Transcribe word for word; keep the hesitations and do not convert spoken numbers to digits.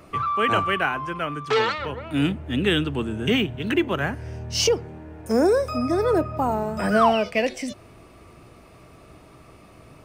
போய்டா போய்டா அர்ஜென்ட்டா வந்துச்சு போ. ம் எங்க இருந்து போகுது இது? ஏய் எங்கடி போற? ஷூ இங்க தான வெப்பா. அத கிடைச்சு